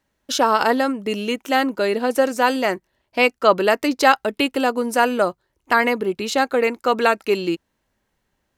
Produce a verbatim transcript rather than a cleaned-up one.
शाह आलम दिल्लींतल्यान गैरहजर जाल्ल्यान हे कबलातीच्या अटींक लागून जाल्लो, ताणें ब्रिटिशांकडेन कबलात केल्ली.